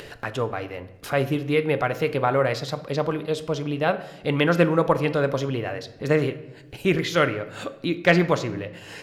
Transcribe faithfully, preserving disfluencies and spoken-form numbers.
a Joe Biden. Pfizer diez me parece que valora esa, esa, esa posibilidad en menos del uno por ciento de posibilidades. Es decir, irrisorio y casi imposible.